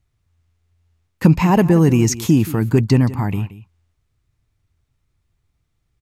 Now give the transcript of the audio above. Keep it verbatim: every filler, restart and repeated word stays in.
Compatibility is key for a good dinner party.